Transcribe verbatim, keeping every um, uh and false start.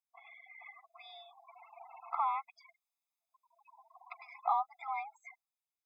We caulked all the joints